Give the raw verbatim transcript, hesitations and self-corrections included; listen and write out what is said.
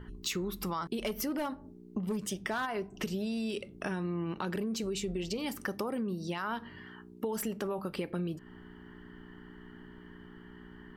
чувства. И отсюда вытекают три эм, ограничивающие убеждения, с которыми я после того, как я помедитировала,